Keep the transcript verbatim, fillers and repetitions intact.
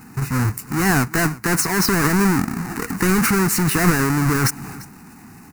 Mm-hmm. Yeah, that that's also, I mean, they influence each other. I mean, there's